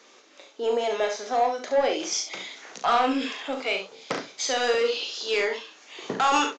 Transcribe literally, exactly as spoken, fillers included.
You made a mess with all the toys. Um, okay, so here, um,